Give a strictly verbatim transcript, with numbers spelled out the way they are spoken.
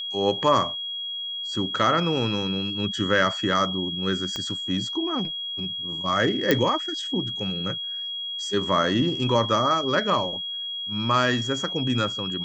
Opa, se o cara não, não, não, não tiver afiado no exercício físico, mano, vai, é igual a fast food comum, né? Você vai engordar legal. Mas essa combinação de